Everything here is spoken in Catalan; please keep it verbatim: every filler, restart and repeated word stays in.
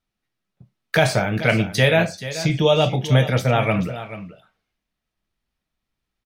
Casa entre mitgeres situada a pocs metres de la Rambla.